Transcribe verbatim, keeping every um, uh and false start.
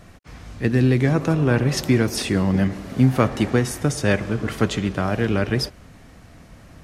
Ed è legata alla respirazione, infatti questa serve per facilitare la respirazione.